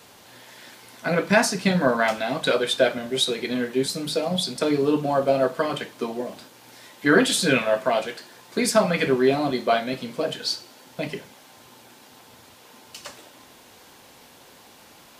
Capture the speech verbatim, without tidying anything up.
I'm going to pass the camera around now to other staff members so they can introduce themselves and tell you a little more about our project, The World. If you're interested in our project, please help make it a reality by making pledges. Thank you.